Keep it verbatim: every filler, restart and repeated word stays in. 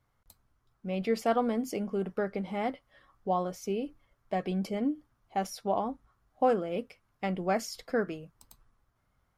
Major settlements include Birkenhead, Wallasey, Bebington, Heswall, Hoylake and West Kirby.